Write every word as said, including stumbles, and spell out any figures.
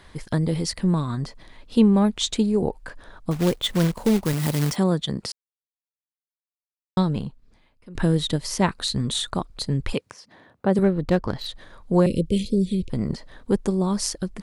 with under his command, he marched to York, of which when Colgrin had intelligence, army, composed of Saxons, Scots, and Picts, by the river Douglas, where a battle happened, with the loss of the